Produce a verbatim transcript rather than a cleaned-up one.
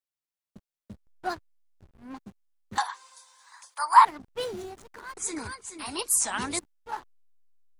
The letter B is a consonant, and it sounded